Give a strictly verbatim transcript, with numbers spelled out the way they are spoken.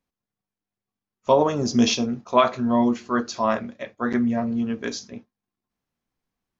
Following his mission, Clark enrolled for a time at Brigham Young University.